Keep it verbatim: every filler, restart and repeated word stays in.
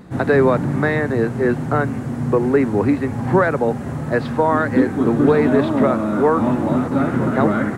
I tell you what, man is, is unbelievable. He's incredible as far as the way this truck works. Now,